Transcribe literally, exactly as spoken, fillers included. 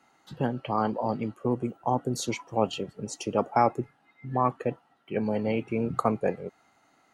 spend time on improving open source projects instead of helping market-dominating companies.